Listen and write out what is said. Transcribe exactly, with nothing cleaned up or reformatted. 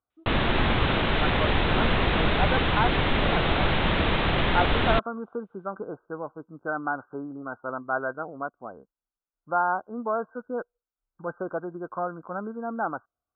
از این طرف هم یه سری چیزام که اشتباه فکر می‌کردم من خیلی مثلا بلدم اومد پایین و این باعث شد که با شرکت دیگه کار میکنم میبینم نه مثلا